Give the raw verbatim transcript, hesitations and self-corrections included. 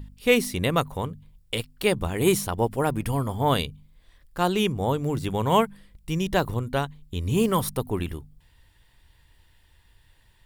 সেই চিনেমাখন একেবাৰেই চাব পৰা বিধৰ নহয়। কালি মই মোৰ জীৱনৰ তিনিটা ঘণ্টা এনেই নষ্ট কৰিলোঁ।